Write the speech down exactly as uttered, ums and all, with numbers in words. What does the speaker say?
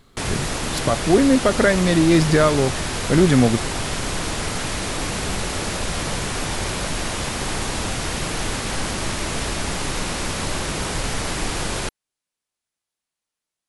спокойный, по крайней мере, есть диалог. Люди могут...